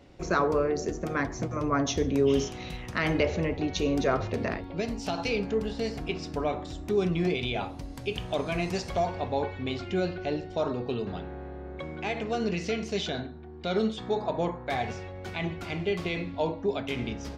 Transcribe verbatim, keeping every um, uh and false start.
Six hours is the maximum one should use, and definitely change after that. When Sate introduces its products to a new area, it organizes talk about menstrual health for local women. At one recent session, Tarun spoke about pads and handed them out to attendees.